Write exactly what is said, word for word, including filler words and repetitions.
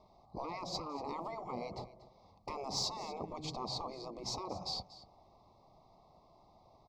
lay aside every weight and the sin which does so easily beset us.